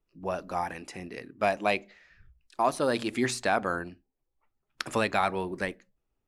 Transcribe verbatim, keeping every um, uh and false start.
what God intended. But like, also like if you're stubborn, I feel like God will like